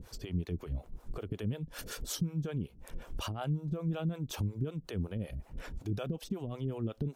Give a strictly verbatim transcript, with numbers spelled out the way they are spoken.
셈이 되고요. 그렇게 되면 순전히 반정이라는 정변 때문에 느닷없이 왕위에 올랐던